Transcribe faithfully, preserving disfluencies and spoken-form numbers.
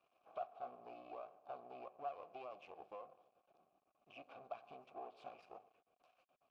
back on the, uh, on the, right at the edge of the, as you come back in towards Southwell.